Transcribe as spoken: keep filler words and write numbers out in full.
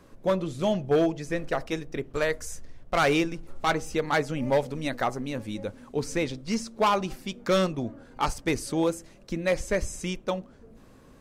quando zombou, dizendo que aquele triplex, para ele, parecia mais um imóvel do Minha Casa Minha Vida. Ou seja, desqualificando as pessoas que necessitam